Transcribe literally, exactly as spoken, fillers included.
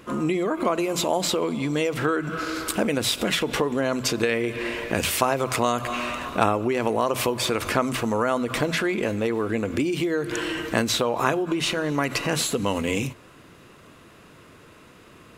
New York audience, also, you may have heard, having a special program today at five o'clock. Uh, we have a lot of folks that have come from around the country, and they were going to be here. And so I will be sharing my testimony